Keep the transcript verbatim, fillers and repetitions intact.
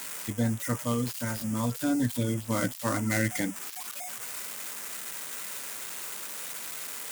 been proposed as an alternative word for American.